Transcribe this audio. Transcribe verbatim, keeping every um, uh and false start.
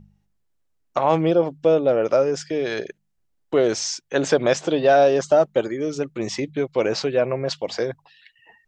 No, mira, papá, la verdad es que pues el semestre ya, ya estaba perdido desde el principio, por eso ya no me esforcé.